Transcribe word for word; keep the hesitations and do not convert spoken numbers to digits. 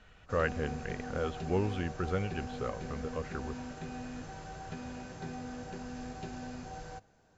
cried Henry, as Wolsey presented himself and the usher with